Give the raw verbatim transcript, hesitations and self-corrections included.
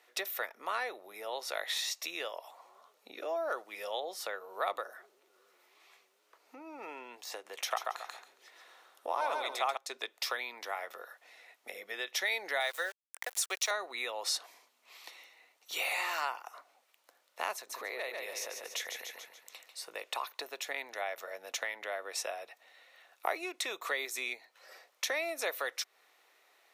different. My wheels are steel. Your wheels are rubber. Hmm, said the truck. Why don't we talk to the train driver? Maybe the train driver could switch our wheels. Yeah, that's a great idea, said the train. So they talked to the train driver, and the train driver said, Are you too crazy? Trains are for... Tra-